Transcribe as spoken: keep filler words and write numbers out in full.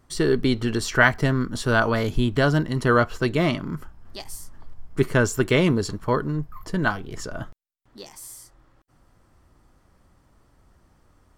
it would be to distract him so that way he doesn't interrupt the game. Yes. Because the game is important to Nagisa. Yes.